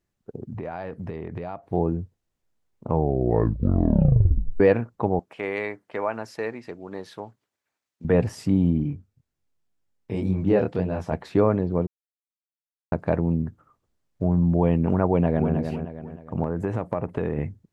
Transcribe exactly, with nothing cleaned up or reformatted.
de, a- de, de Apple o ver como qué, qué van a hacer y según eso ver si eh, invierto en las acciones o algo, sacar un, un buen, una buena ganancia, como desde esa parte de